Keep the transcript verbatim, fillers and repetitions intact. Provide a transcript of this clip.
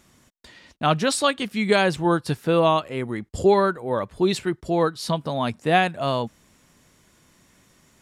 Now, just like if you guys were to fill out a report or a police report, something like that, uh,